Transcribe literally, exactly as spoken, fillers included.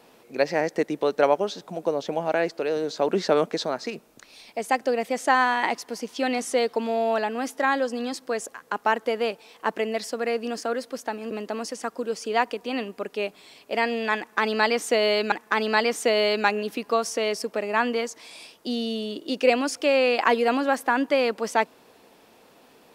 Gracias a este tipo de trabajos es como conocemos ahora la historia de los dinosaurios y sabemos que son así. Exacto, gracias a exposiciones eh, como la nuestra, los niños, pues aparte de aprender sobre dinosaurios, pues también aumentamos esa curiosidad que tienen, porque eran animales, eh, animales eh, magníficos, eh, súper grandes, y, y creemos que ayudamos bastante pues a